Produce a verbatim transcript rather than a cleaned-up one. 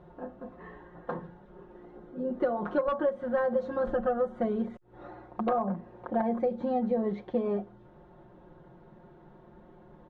Então, o que eu vou precisar, deixa eu mostrar pra vocês. Bom, pra receitinha de hoje, que é